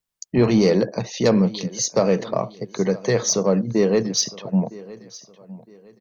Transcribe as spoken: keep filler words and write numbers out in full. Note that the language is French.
Uriel affirme qu'il disparaîtra et que la Terre sera libérée de ses tourments.